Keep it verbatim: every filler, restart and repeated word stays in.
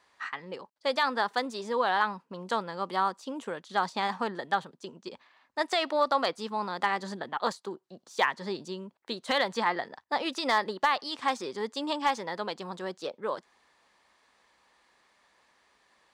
寒流，所以这样的分级是为了让民众能够比较清楚的知道现在会冷到什么境界。那这一波东北季风呢，大概就是冷到二十度以下，就是已经比吹冷气还冷了。那预计呢，礼拜一开始，也就是今天开始呢，东北季风就会减弱。